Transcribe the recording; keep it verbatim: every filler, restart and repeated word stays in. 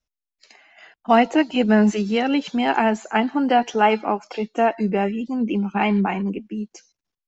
Heute geben sie jährlich mehr als hundert Live-Auftritte, überwiegend im Rhein-Main-Gebiet.